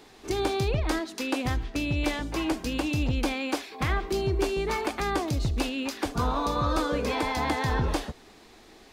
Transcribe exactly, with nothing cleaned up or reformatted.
Day, Ashby, happy, happy B-Day. Happy B-Day, Ashby, oh yeah.